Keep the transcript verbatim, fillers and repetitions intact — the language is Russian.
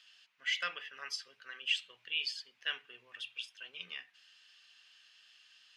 Масштабы финансово-экономического кризиса и темпы его распространения